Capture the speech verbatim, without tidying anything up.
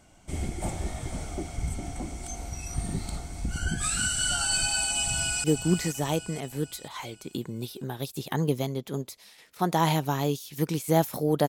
Gute Seiten, er wird halt eben nicht immer richtig angewendet und von daher war ich wirklich sehr froh, dass